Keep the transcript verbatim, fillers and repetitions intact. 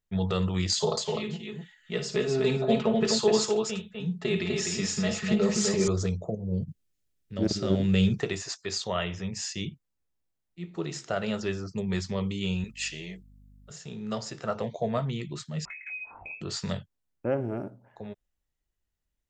mudando isso ou aquilo. E às vezes encontram pessoas que têm interesses, né, financeiros em comum, não são nem interesses pessoais em si, e por estarem às vezes no mesmo ambiente, assim, não se tratam como amigos, mas né? Uhum. Como